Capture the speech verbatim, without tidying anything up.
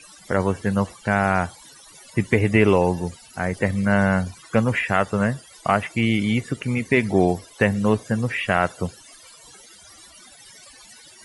Pra você não ficar... se perder logo. Aí termina ficando chato, né? Acho que isso que me pegou. Terminou sendo chato.